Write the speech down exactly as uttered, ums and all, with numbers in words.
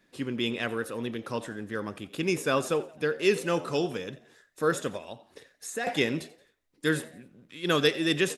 human being ever. It's only been cultured in Vera monkey kidney cells. So there is no COVID, first of all. Second, there's, you know, they, they just